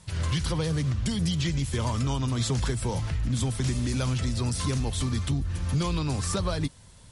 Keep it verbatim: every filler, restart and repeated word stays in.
J'ai travaillé avec deux D J différents. Non, non, non, ils sont très forts. Ils nous ont fait des mélanges, des anciens morceaux, des tout. Non, non, non, ça va aller.